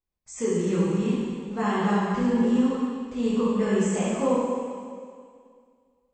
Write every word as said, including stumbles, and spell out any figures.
sự hiểu biết và lòng thương yêu thì cuộc đời sẽ khôn.